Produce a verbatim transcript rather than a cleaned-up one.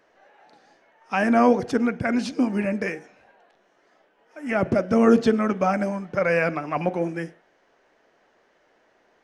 ఆయన ఒక చిన్న టెన్షన్ వీడంటే, అయ్యా పెద్దవాడు చిన్నవాడు బాగానే ఉంటారయ్యా, నాకు నమ్మకం ఉంది.